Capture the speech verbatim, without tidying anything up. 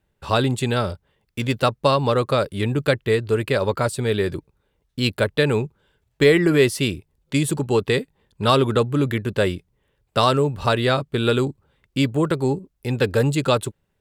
గాలించినా ఇది తప్ప మరొక ఎండుకట్టె దొరికే అవకాశమే లేదు, ఈ కట్టెను పేళ్లు వేసి తీసుకుపోతే నాలుగు డబ్బులు గిట్టుతాయి, తానూ భార్యా పిల్లలూ ఈ పూటకు ఇంత గంజి కాచు.